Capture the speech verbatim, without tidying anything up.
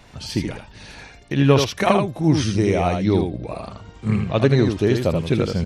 Siga. Los caucus de Iowa. ¿Ha tenido usted esta noche la